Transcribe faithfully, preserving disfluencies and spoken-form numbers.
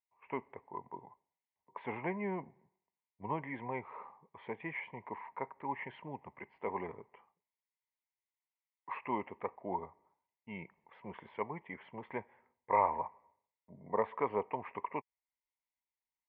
Что это такое было? К сожалению, многие из моих соотечественников как-то очень смутно представляют, что это такое и в смысле событий, и в смысле права. Рассказы о том, что кто-то